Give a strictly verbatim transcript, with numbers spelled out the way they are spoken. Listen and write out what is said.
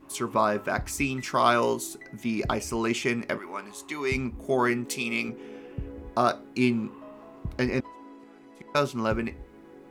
survive vaccine trials, the isolation everyone is doing, quarantining. Uh, in, in, in twenty eleven,